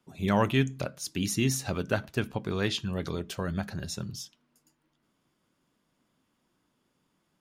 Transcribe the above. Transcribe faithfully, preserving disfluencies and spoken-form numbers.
He argued that species have adaptive population regulatory mechanisms.